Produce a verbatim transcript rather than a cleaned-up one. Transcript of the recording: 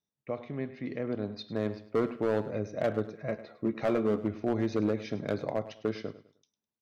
Documentary evidence names Bertwald as abbot at Reculver before his election as archbishop.